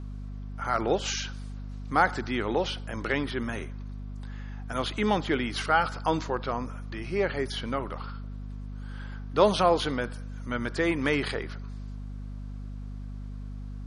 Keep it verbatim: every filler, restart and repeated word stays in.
haar los, maak de dieren los en breng ze mee. En als iemand jullie iets vraagt, antwoord dan, de Heer heeft ze nodig. Dan zal ze met, me meteen meegeven.